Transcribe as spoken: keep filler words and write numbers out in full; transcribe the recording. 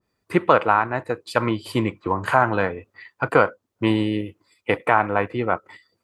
ที่เปิดร้านนะจะจะมีคลินิกอยู่ข้างๆเลยถ้าเกิดมีเหตุการณ์อะไรที่แบบ